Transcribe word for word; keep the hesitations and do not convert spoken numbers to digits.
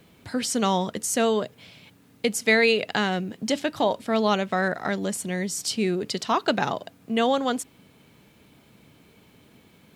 personal. It's so, it's very um, difficult for a lot of our, our listeners to, to talk about. No one wants